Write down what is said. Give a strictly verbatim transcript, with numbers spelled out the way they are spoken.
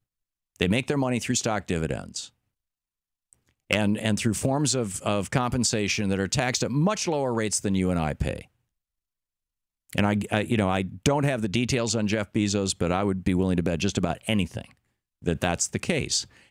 They make their money through stock dividends and, and through forms of, of compensation that are taxed at much lower rates than you and I pay. And I, I, you know, I don't have the details on Jeff Bezos, but I would be willing to bet just about anything that that's the case.